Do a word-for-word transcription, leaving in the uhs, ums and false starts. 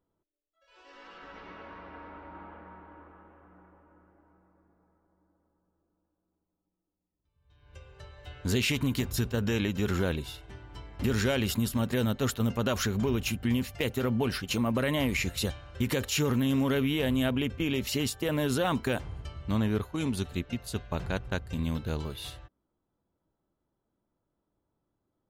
Защитники цитадели держались. Держались, несмотря на то, что нападавших было чуть ли не в пятеро больше, чем обороняющихся, и как черные муравьи они облепили все стены замка, но наверху им закрепиться пока так и не удалось.